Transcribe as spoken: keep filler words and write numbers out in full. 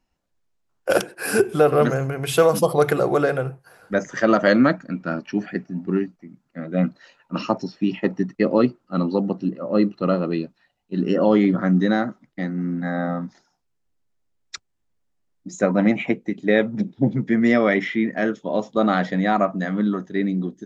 لا بس الرمي مش شبه صاحبك الاولاني ده. بس خلي في علمك، انت هتشوف حته بروجكت جمدان. انا حاطط فيه حته اي اي، انا مظبط الاي اي بطريقه غبيه. الاي اي عندنا كان آه، مستخدمين حته لاب ب مية وعشرين الف اصلا عشان يعرف نعمل له تريننج